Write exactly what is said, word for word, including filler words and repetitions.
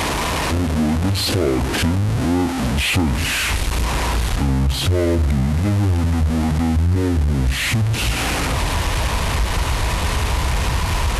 böyle sakin ve şey e, sağduyulu ve hani böyle no bullshit